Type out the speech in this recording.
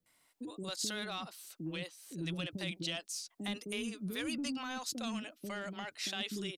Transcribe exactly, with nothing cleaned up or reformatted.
Let's start off with the Winnipeg Jets and a very big milestone for Mark Scheifele